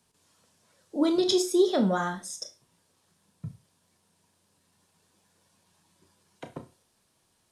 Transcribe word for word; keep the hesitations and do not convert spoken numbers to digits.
When did you see him last?